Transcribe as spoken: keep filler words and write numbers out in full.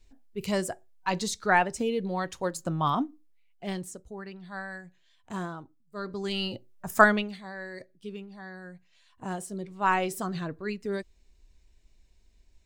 because I just gravitated more towards the mom and supporting her, um, verbally affirming her, giving her uh, some advice on how to breathe through it.